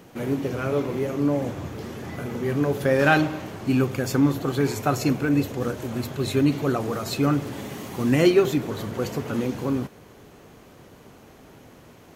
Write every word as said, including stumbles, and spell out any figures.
Integrar al gobierno, al gobierno federal, y lo que hacemos nosotros es estar siempre en disposición y colaboración con ellos y por supuesto también con